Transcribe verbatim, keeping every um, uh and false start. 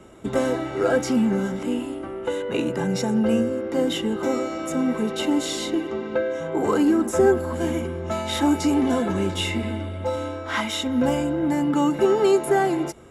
的若即若离，每当想你的时候总会缺失，我又怎会受尽了委屈，还是没能够与你在一起。